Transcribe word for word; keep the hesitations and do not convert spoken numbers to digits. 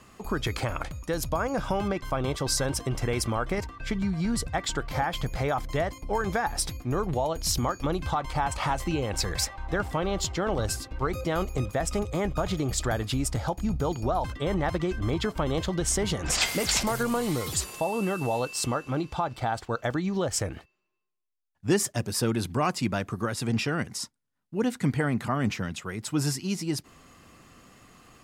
Brokerage account. Does buying a home make financial sense in today's market? Should you use extra cash to pay off debt or invest? NerdWallet's Smart Money podcast has the answers. Their finance journalists break down investing and budgeting strategies to help you build wealth and navigate major financial decisions. Make smarter money moves. Follow NerdWallet's Smart Money podcast wherever you listen. This episode is brought to you by Progressive Insurance. What if comparing car insurance rates was as easy as